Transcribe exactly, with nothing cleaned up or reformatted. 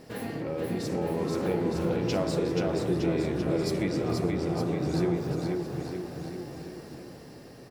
mismo spremili časov in časov, razpis, razpis, razpis, razpis, razpis.